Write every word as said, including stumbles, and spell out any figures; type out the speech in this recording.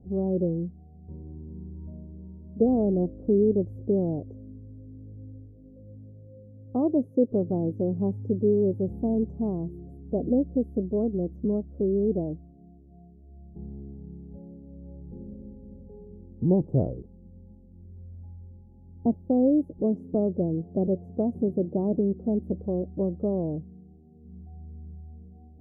writing, barren of creative spirit. All the supervisor has to do is assign tasks that make his subordinates more creative. Motto. A phrase or slogan that expresses a guiding principle or goal.